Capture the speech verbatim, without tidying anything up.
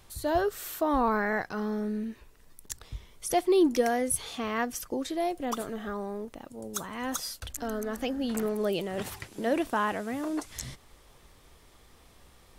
So far, um, Stephanie does have school today, but I don't know how long that will last. Um, I think we normally get notif- notified around